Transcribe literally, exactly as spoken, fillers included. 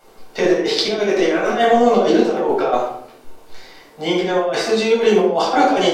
手で引き上げてやらない者がいるだろうか。人間は羊よりもはるかに